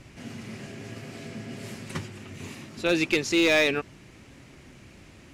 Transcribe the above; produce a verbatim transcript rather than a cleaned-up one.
So as you can see, I